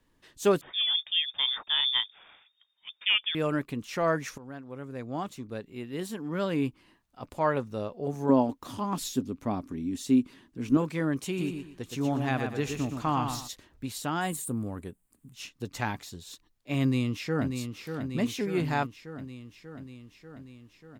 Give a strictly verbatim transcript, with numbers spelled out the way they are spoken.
So it's the owner can charge for rent whatever they want to, but it isn't really a part of the overall cost of the property. You see, there's no guarantee that you won't have additional costs besides the mortgage, the taxes, and the insurance. And the insurance. Make sure you have the insurance.